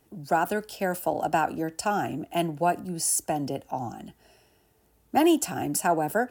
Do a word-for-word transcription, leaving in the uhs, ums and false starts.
rather careful about your time and what you spend it on. Many times, however,